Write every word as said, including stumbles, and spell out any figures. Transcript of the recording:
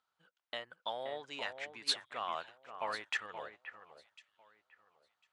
And all the attributes of God are eternal.